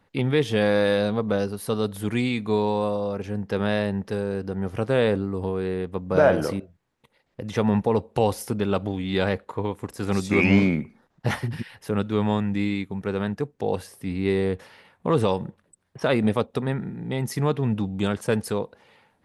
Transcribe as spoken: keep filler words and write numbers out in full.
Invece, vabbè, sono stato a Zurigo recentemente da mio fratello e vabbè, sì, Bello. è diciamo un po' l'opposto della Puglia, ecco, forse sono due, mo- Sì. sono due mondi completamente opposti e non lo so, sai, mi hai fatto, mi, mi ha insinuato un dubbio, nel senso,